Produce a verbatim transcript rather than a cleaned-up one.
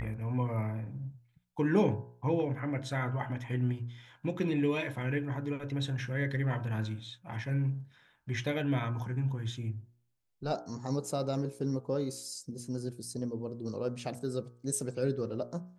يعني هما كلهم، هو ومحمد سعد واحمد حلمي. ممكن اللي واقف على رجله لحد دلوقتي مثلا شويه كريم عبد العزيز، عشان بيشتغل مع مخرجين كويسين. لا، محمد سعد عامل فيلم كويس لسه نازل في السينما برضه من قريب، مش عارف لسه لسه بيتعرض ولا لا.